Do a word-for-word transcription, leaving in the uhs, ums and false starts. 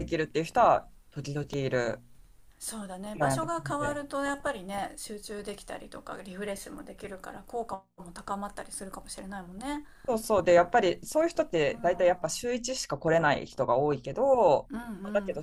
できるっていう人は時々いる。そうだね。場所が変わるとやっぱりね、集中できたりとかリフレッシュもできるから効果も高まったりするかもしれないもんね。そうそうで、やっぱりそういう人って大体やっぱ週いちしか来れない人が多いけど、うんうだけど